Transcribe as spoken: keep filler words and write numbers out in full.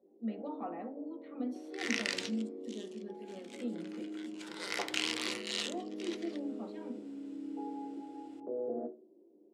美国好莱坞他们现在的音这个这个这个电影水平，我最近好像。